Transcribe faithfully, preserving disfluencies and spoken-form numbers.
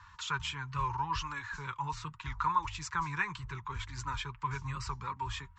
trzeć do różnych osób kilkoma uściskami ręki, tylko jeśli zna się odpowiednie osoby albo się